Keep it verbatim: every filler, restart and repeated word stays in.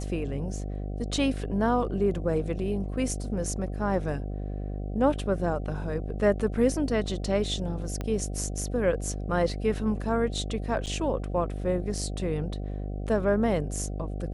mixed feelings, the chief now led Waverley in quest of Miss Mac Ivor, not without the hope that the present agitation of his guest's spirits might give him courage to cut short what Fergus termed the romance of the